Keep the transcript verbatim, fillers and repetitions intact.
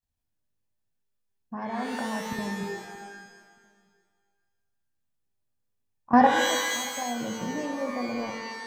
आराम कहाँ से है? आराम तो आता है लेकिन नहीं होता है।